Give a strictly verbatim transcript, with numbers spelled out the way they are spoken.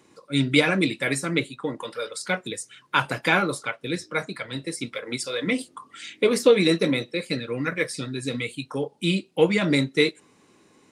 enviar a militares a México en contra de los cárteles, atacar a los cárteles prácticamente sin permiso de México. Esto evidentemente generó una reacción desde México y obviamente